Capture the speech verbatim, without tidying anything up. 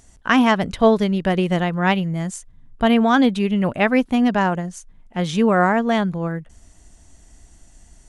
I haven't told anybody that I'm writing this, but I wanted you to know everything about us, as you are our landlord.